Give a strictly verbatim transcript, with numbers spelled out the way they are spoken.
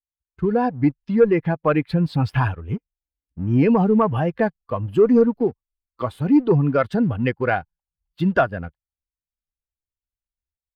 ठूला वित्तीय लेखा परीक्षण संस्थाहरूले नियमहरूमा भएका कमजोरीहरूको कसरी दोहन गर्छन् भन्ने कुरा चिन्ताजनक।